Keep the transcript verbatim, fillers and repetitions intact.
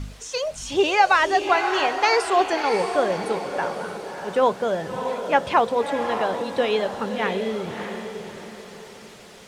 新奇了吧这观念？但是说真的，我个人做不到啦。我觉得我个人要跳脱出那个一对一的框架，就是